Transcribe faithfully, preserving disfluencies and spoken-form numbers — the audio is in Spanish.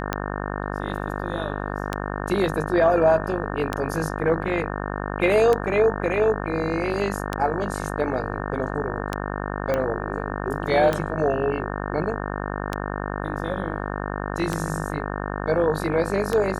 Sí, está estudiado, pues. Sí, está estudiado el vato. Y entonces creo que, creo, creo, creo que es algo en sistemas, güey, te lo juro, güey. Pero bueno, queda así como un. ¿Mande? ¿En serio? Sí, sí, sí, sí, sí. Pero si no es eso, es